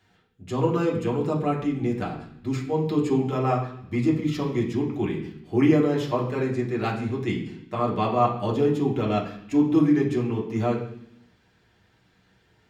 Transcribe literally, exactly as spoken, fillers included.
জননায়ক জনতা পার্টির নেতা দুষ্মন্ত চৌটালা বিজেপির সঙ্গে জোট করে হরিয়ানায় সরকারে যেতে রাজি হতেই তাঁর বাবা অজয় চৌটালা চোদ্দ দিনের জন্য তিহার